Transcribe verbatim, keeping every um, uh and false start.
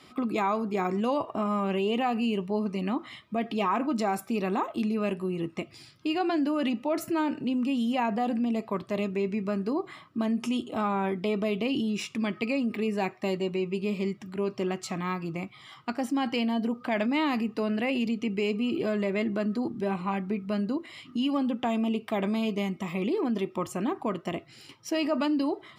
ಮಕ್ಕಳಿಗೆ ಯಾವ್ದು ಎಲ್ಲೋ ರೇರಾಗಿ ಇರಬಹುದೇನೋ, ಬಟ್ ಯಾರಿಗೂ ಜಾಸ್ತಿ ಇರಲ್ಲ, ಇಲ್ಲಿವರೆಗೂ ಇರುತ್ತೆ. ಈಗ ಬಂದು ರಿಪೋರ್ಟ್ಸ್ನ ನಿಮಗೆ ಈ ಆಧಾರದ ಮೇಲೆ ಕೊಡ್ತಾರೆ. ಬೇಬಿ ಬಂದು ಮಂತ್ಲಿ ಡೇ ಬೈ ಡೇ ಇಷ್ಟು ಮಟ್ಟಿಗೆ ಇನ್ಕ್ರೀಸ್ ಆಗ್ತಾಯಿದೆ, ಬೇಬಿಗೆ ಹೆಲ್ತ್ ಗ್ರೋತ್ ಎಲ್ಲ ಚೆನ್ನಾಗಿದೆ. ಅಕಸ್ಮಾತ್ ಏನಾದರೂ ಕಡಿಮೆ ಆಗಿತ್ತು ಅಂದರೆ ಈ ರೀತಿ ಬೇಬಿ ಲೆವೆಲ್ ಬಂದು ಹಾರ್ಟ್ ಬೀಟ್ ಬಂದು ಈ ಒಂದು ಟೈಮಲ್ಲಿ ಕಡಿಮೆ ಇದೆ ಅಂತ ಹೇಳಿ ಒಂದು ರಿಪೋರ್ಟ್ಸನ್ನು ಕೊಡ್ತಾರೆ. ಸೊ ಈಗ ಬಂದು